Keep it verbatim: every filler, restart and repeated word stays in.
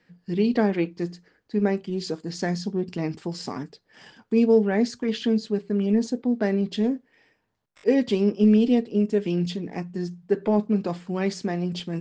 redirected to make use of the Sasolburg landfill site. We will raise questions with the municipal manager, urging immediate intervention at the Department of Waste Management